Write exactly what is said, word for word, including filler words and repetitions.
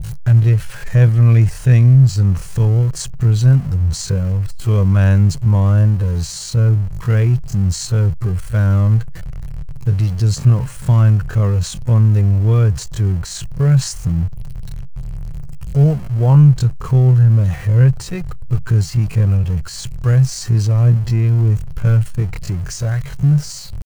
And if heavenly things and thoughts present themselves to a man's mind as so great and so profound that he does not find corresponding words to express them, ought one to call him a heretic because he cannot express his idea with perfect exactness?